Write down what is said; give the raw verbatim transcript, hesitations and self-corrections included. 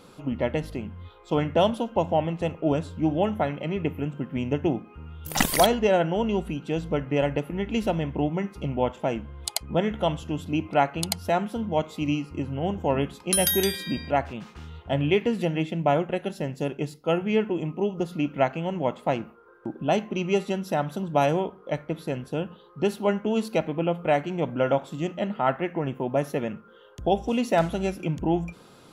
beta testing. So in terms of performance and O S, you won't find any difference between the two. While there are no new features, but there are definitely some improvements in Watch five. When it comes to sleep tracking, Samsung Watch series is known for its inaccurate sleep tracking, and latest generation BioTracker sensor is curvier to improve the sleep tracking on Watch five. Like previous gen Samsung's BioActive sensor, this one too is capable of tracking your blood oxygen and heart rate twenty-four by seven. Hopefully Samsung has improved